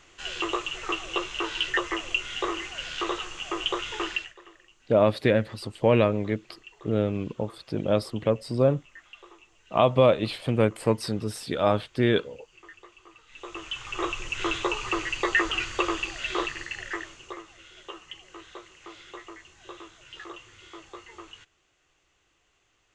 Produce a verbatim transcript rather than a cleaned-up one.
der AfD einfach so Vorlagen gibt, ähm, auf dem ersten Platz zu sein. Aber ich finde halt trotzdem, dass die AfD